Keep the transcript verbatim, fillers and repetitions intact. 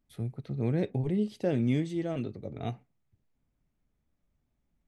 そういうことで、俺、俺行きたいのニュージーランドとかだな。